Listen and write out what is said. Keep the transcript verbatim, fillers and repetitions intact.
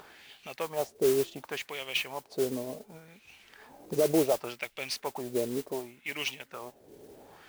Natomiast jeśli ktoś pojawia się obcy, no zaburza to, że tak powiem, spokój w jamniku i, i różnie to